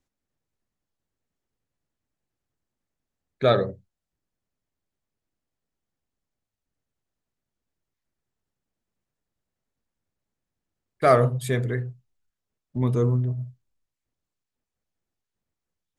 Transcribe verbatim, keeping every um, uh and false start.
Claro, claro, siempre, como todo el mundo.